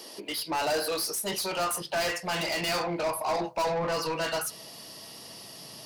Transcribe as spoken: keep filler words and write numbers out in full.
nicht mal. Also es ist nicht so, dass ich da jetzt meine Ernährung drauf aufbaue oder so, oder dass